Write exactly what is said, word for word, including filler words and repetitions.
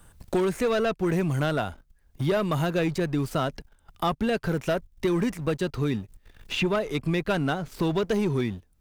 कोळसेवाला पुढे म्हणाला, या महागाईच्या दिवसात आपल्या खर्चात तेवढीच बचत होईल, शिवाय एकमेकांना सोबतही होईल.